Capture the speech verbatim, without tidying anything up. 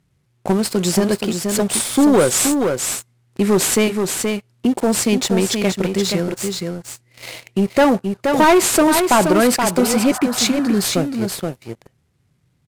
Como eu estou dizendo aqui, são suas, suas, e você, e você inconscientemente, inconscientemente quer protegê-las. protegê-las. Então, então, quais são quais os padrões, são os padrões que estão se repetindo, repetindo na, sua na sua vida?